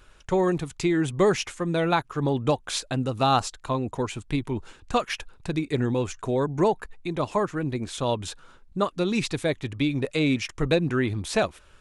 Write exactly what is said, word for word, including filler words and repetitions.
Torrent of tears burst from their lacrimal ducts, and the vast concourse of people, touched to the innermost core, broke into heart-rending sobs, not the least affected being the aged prebendary himself.